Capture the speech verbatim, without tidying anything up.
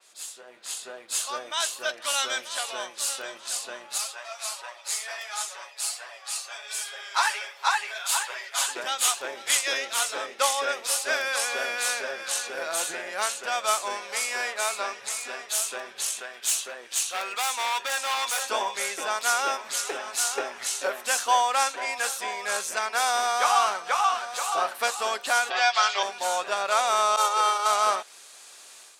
قلبمو به نام تو میزنم افتخارم این سینه زنم وقف تو کرده منو مادرم